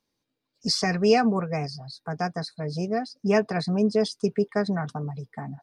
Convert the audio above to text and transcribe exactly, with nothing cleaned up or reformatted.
Hi servia hamburgueses, patates fregides i altres menges típiques nord-americanes.